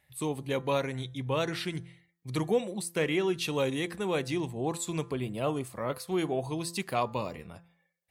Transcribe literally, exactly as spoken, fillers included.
Зов для барыни и барышень, в другом устарелый человек наводил ворсу на полинялый фрак своего холостяка-барина.